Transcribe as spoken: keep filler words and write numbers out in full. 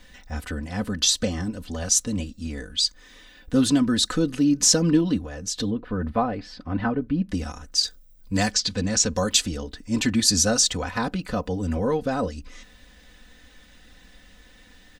after an average span of less than eight years. Those numbers could lead some newlyweds to look for advice on how to beat the odds. Next, Vanessa Barchfield introduces us to a happy couple in Oro Valley